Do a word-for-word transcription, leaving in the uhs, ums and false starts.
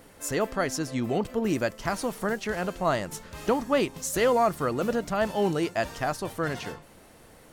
Sale prices you won't believe at Castle Furniture and Appliance. Don't wait, sale on for a limited time only at Castle Furniture.